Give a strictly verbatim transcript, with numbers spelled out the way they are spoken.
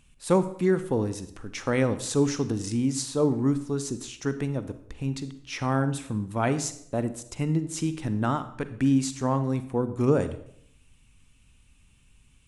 So fearful is its portrayal of social disease, so ruthless its stripping of the painted charms from vice, that its tendency cannot but be strongly for good.